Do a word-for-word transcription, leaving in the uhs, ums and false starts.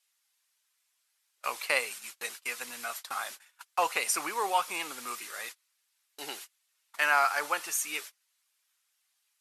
Okay, you've been given enough time. Okay, so we were walking into the movie, right? Mm-hmm. And uh, I went to see it